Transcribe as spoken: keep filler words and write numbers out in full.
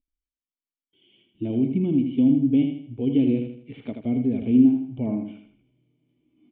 La última misión ve Voyager escapar de la reina Borg.